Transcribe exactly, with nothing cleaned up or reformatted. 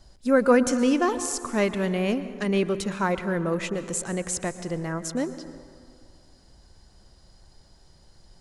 You are going to leave us? Cried Renée, unable to hide her emotion at this unexpected announcement.